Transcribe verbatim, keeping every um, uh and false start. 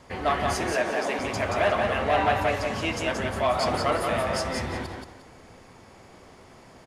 not consider that because they can be temperamental. And one might find two kids never eat fox on front of families.